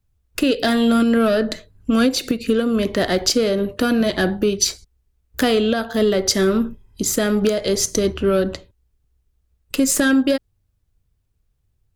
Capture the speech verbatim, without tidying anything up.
Ki Alnon Road, ng'wec pi kilomita acel tone abic ka iloke lacam i Sambia Estate Road. Ki Sambia